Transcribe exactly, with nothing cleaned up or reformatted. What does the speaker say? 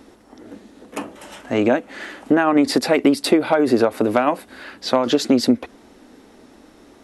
There you go. Now I need to take these two hoses off of the valve, so I'll just need some